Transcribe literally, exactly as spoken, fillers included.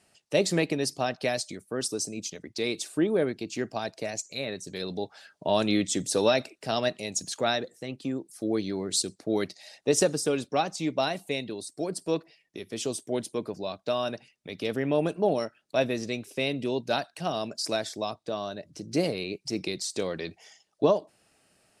Thanks for making this podcast your first listen each and every day. It's free wherever you get your podcast, and it's available on YouTube. So like, comment, and subscribe. Thank you for your support. This episode is brought to you by FanDuel Sportsbook, the official sportsbook of Locked On. Make every moment more by visiting FanDuel.com slash Locked On today to get started. Well,